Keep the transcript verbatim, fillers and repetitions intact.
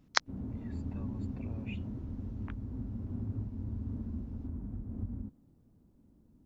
Мне стало страшно.